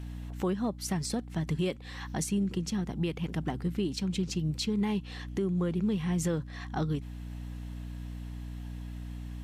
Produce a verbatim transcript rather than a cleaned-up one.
phối hợp sản xuất và thực hiện. À, xin kính chào tạm biệt, hẹn gặp lại quý vị trong chương trình trưa nay từ mười đến mười hai giờ. À, gửi